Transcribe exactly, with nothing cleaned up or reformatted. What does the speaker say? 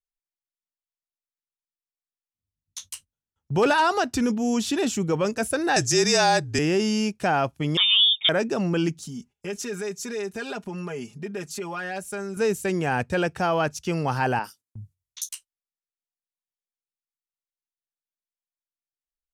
Bola Ahmed Tinubu shi ne shugaban ƙasar Najeriya da ya yi kafin ya ragan mulki, ya ce zai cire tallafin mai duk da cewa ya san zai sanya talakawa cikin wahala.